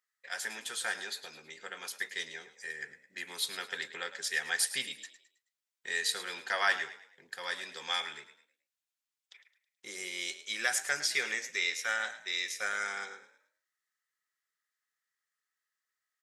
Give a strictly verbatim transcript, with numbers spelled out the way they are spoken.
Hace muchos años, cuando mi hijo era más pequeño, eh, vimos una película que se llama Spirit, eh, sobre un caballo, un caballo indomable. Y, y las canciones de esa, de esa,